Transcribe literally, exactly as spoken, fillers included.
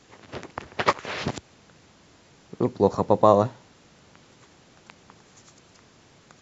Неплохо попало.